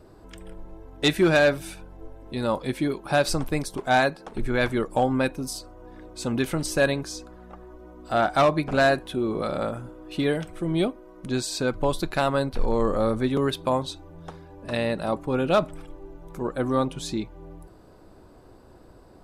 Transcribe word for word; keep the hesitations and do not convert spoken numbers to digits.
If you have, you know, if you have some things to add, if you have your own methods, some different settings, uh, I'll be glad to uh, hear from you. Just uh, post a comment or a video response and I'll put it up for everyone to see.